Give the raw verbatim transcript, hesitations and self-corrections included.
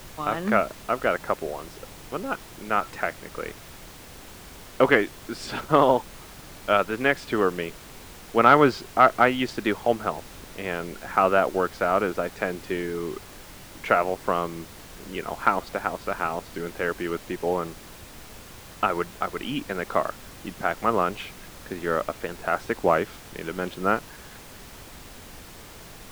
one. I've got, I've got a couple ones. Well, not, not technically. Okay, so uh, the next two are me. When I was, I, I used to do home health, and how that works out is I tend to travel from, you know, house to house to house, doing therapy with people, and I would, I would eat in the car. You'd pack my lunch, because you're a fantastic wife. Need to mention that.